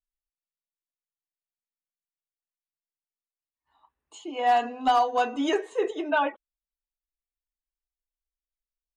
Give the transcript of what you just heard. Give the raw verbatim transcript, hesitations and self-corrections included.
天呐，我第一次听到